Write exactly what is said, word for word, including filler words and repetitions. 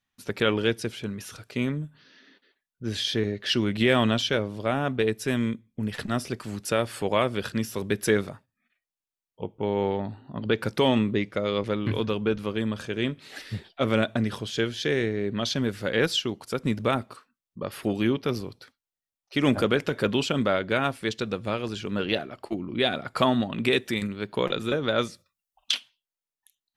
מסתכל על רצף של משחקים, זה שכשהוא הגיע העונה שעברה, בעצם הוא נכנס לקבוצה אפורה והכניס הרבה צבע. או פה הרבה כתום בעיקר, אבל עוד הרבה דברים אחרים. אבל אני חושב שמה שמבאס שהוא קצת נדבק באפרוריות הזאת. כאילו הוא מקבל את הכדור שם באגף, ויש את הדבר הזה שאומר, יאללה, קולו, יאללה, come on, get in, וכל הזה, ואז